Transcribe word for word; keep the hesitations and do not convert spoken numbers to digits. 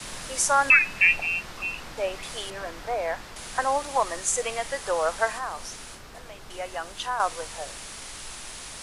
He saw Dave here and there, an old woman sitting at the door of her house, and maybe a young child with her.